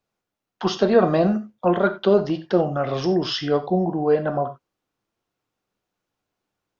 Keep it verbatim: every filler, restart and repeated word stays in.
Posteriorment, el rector dicta una resolució congruent amb el